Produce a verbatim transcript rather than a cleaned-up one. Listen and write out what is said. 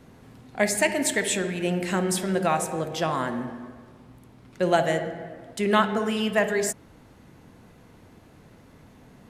Our second scripture reading comes from the Gospel of John. Beloved, do not believe every